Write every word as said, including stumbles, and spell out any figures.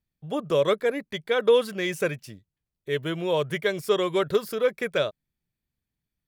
ମୁଁ ଦରକାରୀ ଟିକା ଡୋଜ୍ ନେଇସାରିଚି । ଏବେ ମୁଁ ଅଧିକାଂଶ ରୋଗଠୁ ସୁରକ୍ଷିତ ।